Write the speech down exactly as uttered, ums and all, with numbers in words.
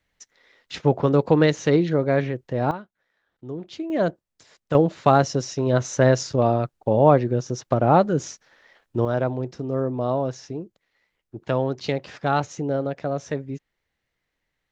Tipo, quando eu comecei a jogar G T A, não tinha tão fácil assim acesso a código, essas paradas. Não era muito normal assim. Então eu tinha que ficar assinando aquelas revistas